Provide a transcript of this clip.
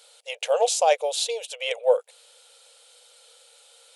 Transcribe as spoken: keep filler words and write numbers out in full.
The eternal cycle seems to be at work.